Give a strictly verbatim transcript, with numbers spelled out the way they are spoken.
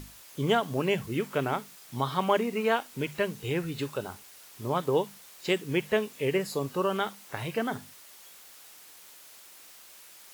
ᱤᱧᱟᱹᱜ ᱢᱚᱱᱮ ᱦᱩᱭᱩᱜ ᱠᱟᱱᱟ ᱢᱟᱦᱟᱢᱟᱨᱤ ᱨᱮᱭᱟᱜ ᱢᱤᱫᱴᱟᱝ ᱰᱷᱮᱣ ᱦᱤᱡᱩᱜ ᱠᱟᱱᱟ᱾ ᱱᱚᱣᱟ ᱫᱚ ᱪᱮᱫ ᱢᱤᱫᱴᱟᱝ ᱮᱲᱮ ᱥᱚᱱᱛᱚᱨᱟᱱᱟᱜ ᱛᱟᱦᱮᱸ ᱠᱟᱱᱟ?